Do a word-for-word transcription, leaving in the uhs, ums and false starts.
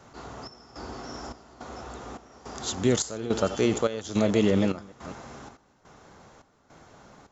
сбер салют а ты и твоя жена беременна